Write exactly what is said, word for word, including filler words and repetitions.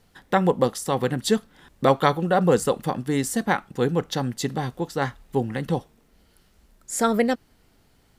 tăng một bậc so với năm trước. Báo cáo cũng đã mở rộng phạm vi xếp hạng với một trăm chín mươi ba quốc gia, vùng lãnh thổ. So với năm